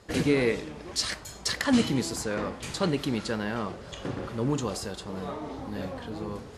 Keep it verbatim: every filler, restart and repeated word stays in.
되게 착, 착한 느낌이 있었어요. 첫 느낌이 있잖아요. 너무 좋았어요 저는. 네, 그래서